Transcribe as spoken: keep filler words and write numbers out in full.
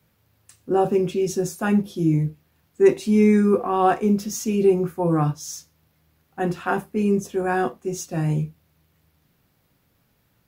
Loving Jesus, thank you that you are interceding for us and have been throughout this day.